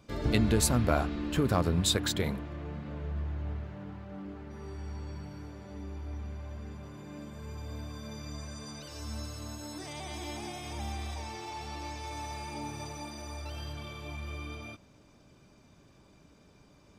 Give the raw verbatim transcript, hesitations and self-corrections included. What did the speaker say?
in December two thousand sixteen.